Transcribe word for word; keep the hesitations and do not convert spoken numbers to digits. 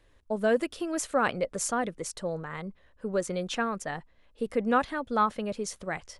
Although the king was frightened at the sight of this tall man, who was an enchanter, he could not help laughing at his threat.